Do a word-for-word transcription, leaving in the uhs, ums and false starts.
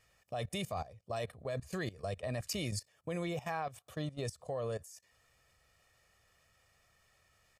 like DeFi, like Web three, like N F Ts, when we have previous correlates